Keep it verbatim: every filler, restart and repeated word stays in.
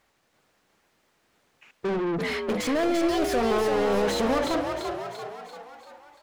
うん、えちなみにその仕事